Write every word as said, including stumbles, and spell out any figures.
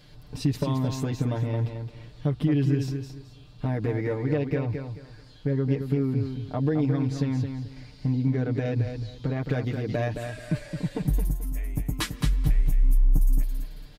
She's falling asleep in my hand. How cute is this? Alright, baby girl, we gotta go. We gotta go get food. I'll bring you home soon, and you can go to bed, but after I give you a bath.